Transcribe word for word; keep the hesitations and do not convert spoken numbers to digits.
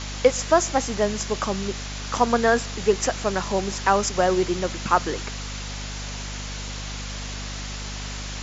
Its first residents were com commoners evicted from their homes elsewhere within the Republic.